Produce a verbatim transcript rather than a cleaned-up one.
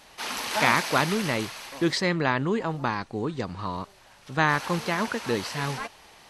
Cả quả núi này được xem là núi ông bà của dòng họ và con cháu các đời sau.